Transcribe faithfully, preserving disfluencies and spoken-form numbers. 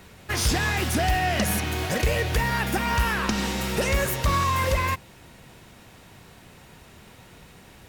Прощайтесь, ребята, из